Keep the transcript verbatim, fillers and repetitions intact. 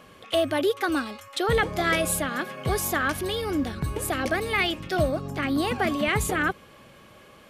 ਇਹ ਬੜੀ ਕਮਾਲ ਜੋ ਲੱਭਦਾ ਹੈ ਸਾਫ਼ ਉਹ ਸਾਫ਼ ਨਹੀਂ ਹੁੰਦਾ ਸਾਬਨ ਲਾਈ ਤੋਂ ਤਾਂ ਇਹ ਬਲਿਆ ਸਾਫ਼